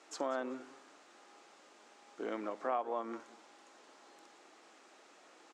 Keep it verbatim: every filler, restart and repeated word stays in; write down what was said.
This one, boom, no problem.